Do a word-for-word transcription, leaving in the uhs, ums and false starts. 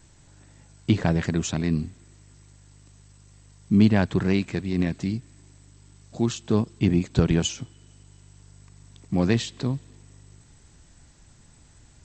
Hija de Jerusalén, mira a tu rey que viene a ti, justo y victorioso, modesto